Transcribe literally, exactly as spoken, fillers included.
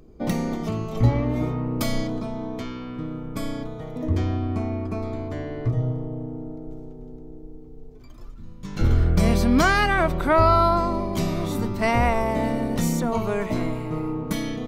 There's a miner across the pass overhead.